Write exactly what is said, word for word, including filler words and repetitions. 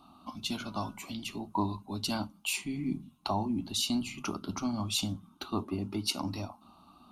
介绍到全球各个国家、区域、岛屿的先驱者的重要性特别被强调。